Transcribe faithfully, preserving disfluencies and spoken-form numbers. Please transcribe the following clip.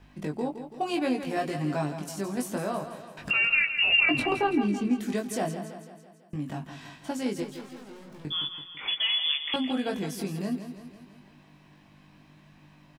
되고 홍위병이 돼야 되는가 이렇게 지적을 했어요. 총선 민심이 두렵지 않습니다. 사실 이제 한고리가 될 수 있는